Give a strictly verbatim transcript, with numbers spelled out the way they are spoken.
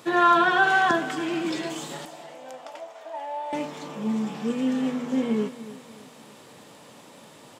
Lord Jesus, you heal me.